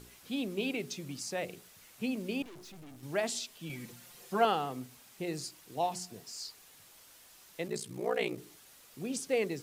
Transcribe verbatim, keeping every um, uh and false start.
He needed to be saved. He needed to be rescued from his lostness. And this morning, we stand as